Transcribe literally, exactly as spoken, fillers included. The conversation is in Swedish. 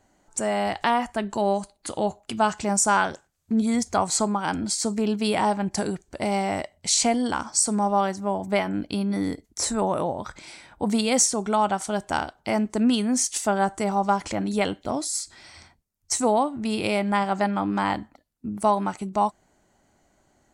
äta gott och verkligen så här njuta av sommaren, så vill vi även ta upp eh, Källa som har varit vår vän i nu två år. Och vi är så glada för detta, inte minst för att det har verkligen hjälpt oss. Två, vi är nära vänner med varumärket bak.